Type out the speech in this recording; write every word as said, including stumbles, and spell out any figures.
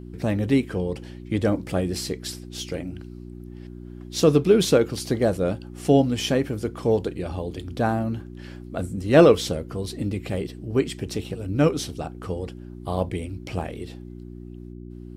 Playing a D chord, you don't play the sixth string. So the blue circles together form the shape of the chord that you're holding down, and the yellow circles indicate which particular notes of that chord are being played.